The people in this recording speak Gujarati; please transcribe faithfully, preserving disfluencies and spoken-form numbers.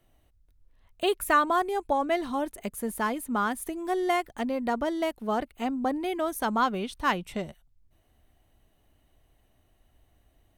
એક સામાન્ય પોમેલ હોર્સ એક્સરસાઇઝમાં સિંગલ લેગ અને ડબલ લેગ વર્ક એમ બંનેનો સમાવેશ થાય છે.